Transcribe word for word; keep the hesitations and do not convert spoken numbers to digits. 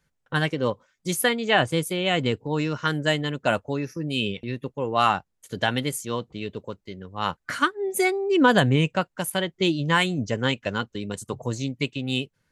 まあ、だけど、実際にじゃあ生成 エーアイ でこういう犯罪になるからこういうふうに言うところは、ちょっとダメですよっていうところっていうのは、完全にまだ明確化されていないんじゃないかなと今ちょっと個人的に